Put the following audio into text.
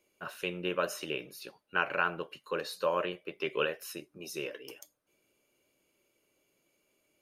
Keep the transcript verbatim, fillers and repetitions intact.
Affendeva il silenzio, narrando piccole storie, pettegolezzi, miserie.